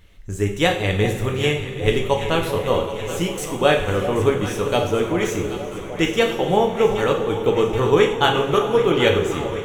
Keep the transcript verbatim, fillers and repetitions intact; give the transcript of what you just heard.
যেতিয়া M S ধোনীয়ে helicopter শ্বটত six কোবাই ভাৰতৰ হৈ বিশ্বকাপ জয় কৰিছিল তেতিয়া সমগ্ৰ ভাৰত ঐক্যবদ্ধ হৈ আনন্দত মতলীয়া হৈছিল।